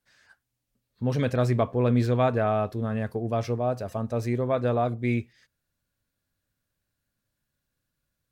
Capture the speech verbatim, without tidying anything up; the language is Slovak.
Môžeme teraz iba polemizovať a tu na nejako uvažovať a fantazírovať, ale ak by